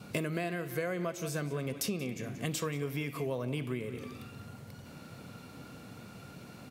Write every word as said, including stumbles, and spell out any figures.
in a manner very much resembling a teenager entering a vehicle while inebriated.